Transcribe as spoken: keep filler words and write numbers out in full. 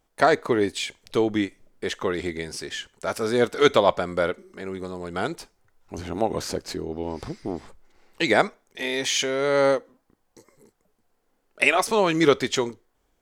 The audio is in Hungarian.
Kyle Kuric, Toby és Corey Higgins is. Tehát azért öt alapember, én úgy gondolom, hogy ment. Az is a magas szekcióból. Hú. Igen, és uh, én azt mondom, hogy Miroticson